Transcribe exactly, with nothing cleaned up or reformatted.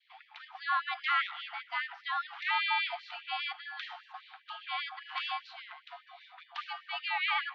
Summer night in a limestone dress, she had the looks, he had the mansion, and you can figure out